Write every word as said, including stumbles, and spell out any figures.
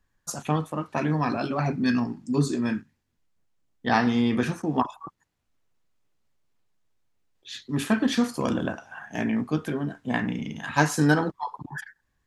افلام اتفرجت عليهم على الاقل واحد منهم، جزء منه. يعني بشوفه مع، مش مش فاكر شفته ولا لا، يعني من كتر ما انا يعني حاسس ان انا ممكن أكون.